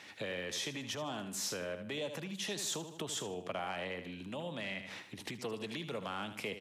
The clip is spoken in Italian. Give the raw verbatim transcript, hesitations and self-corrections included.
Eh, Shelley Jones, Beatrice Sottosopra è il nome, il titolo del libro, ma anche